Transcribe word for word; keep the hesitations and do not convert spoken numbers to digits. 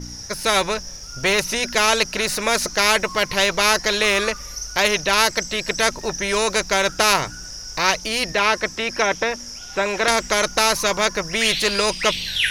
सब बेसी काल क्रिसमस कार्ड पठयबाक लेल एहि डाक टिकटक उपयोग करताह आ ई डाक टिकट संग्रहकर्ता सभक बीच लोक